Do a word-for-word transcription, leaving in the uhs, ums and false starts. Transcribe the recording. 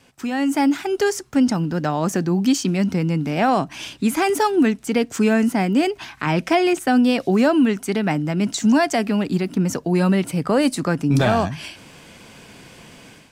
구연산 한두 스푼 정도 넣어서 녹이시면 되는데요. 이 산성물질의 구연산은 알칼리성의 오염물질을 만나면 중화작용을 일으키면서 오염을 제거해 주거든요. 네.